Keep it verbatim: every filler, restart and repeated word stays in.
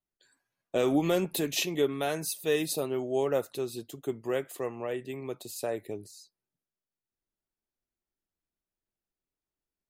A woman touching a man's face on a wall after they took a break from riding motorcycles.